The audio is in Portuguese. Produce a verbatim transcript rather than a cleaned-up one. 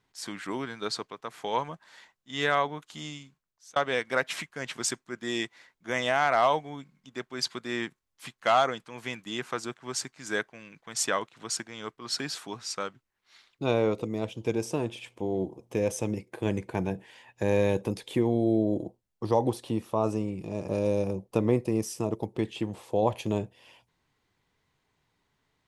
seu jogo, dentro da sua plataforma, e é algo que, sabe, é gratificante você poder ganhar algo e depois poder ficar ou então vender, fazer o que você quiser com, com esse algo que você ganhou pelo seu esforço, sabe? É, eu também acho interessante, tipo, ter essa mecânica, né? É, tanto que o, os jogos que fazem é, é, também tem esse cenário competitivo forte, né?